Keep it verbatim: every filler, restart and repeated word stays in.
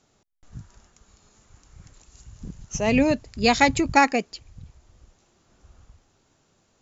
салют я хочу какать